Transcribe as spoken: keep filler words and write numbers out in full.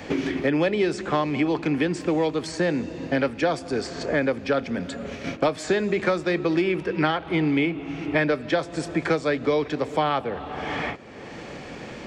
And when he is come, he will convince the world of sin and of justice and of judgment. Of sin because they believed not in me, and of justice because I go to the Father,